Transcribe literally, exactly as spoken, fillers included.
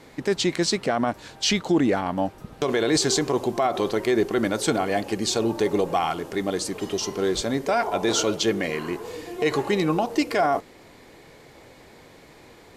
che si chiama Ci Curiamo. Bene, lei si è sempre occupato, oltre che dei problemi nazionali, anche di salute globale, prima all'Istituto Superiore di Sanità, adesso al Gemelli. Ecco, quindi in un'ottica